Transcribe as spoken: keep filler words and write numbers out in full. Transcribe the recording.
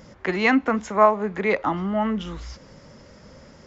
клиент танцевал в игре among us